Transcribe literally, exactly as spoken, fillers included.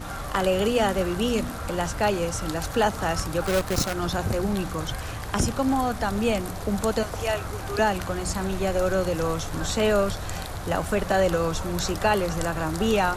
alegría de vivir en las calles, en las plazas, y yo creo que eso nos hace únicos, así como también un potencial cultural con esa milla de oro de los museos, la oferta de los musicales de la Gran Vía,